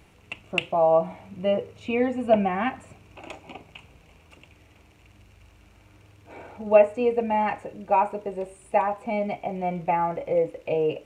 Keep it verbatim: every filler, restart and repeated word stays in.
for fall. The Cheers is a matte. Westie is a matte. Gossip is a satin. And then Bound is a